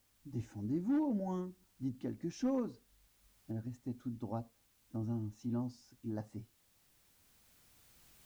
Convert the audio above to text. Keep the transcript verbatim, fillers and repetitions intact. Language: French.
Défendez-vous au moins, dites quelque chose. Elle restait toute droite, dans un silence glacé.